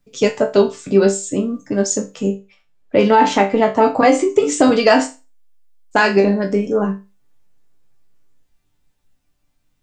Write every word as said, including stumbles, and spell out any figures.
que ia tá tão frio assim, que não sei o quê. Pra ele não achar que eu já tava com essa intenção de gastar a grana dele lá.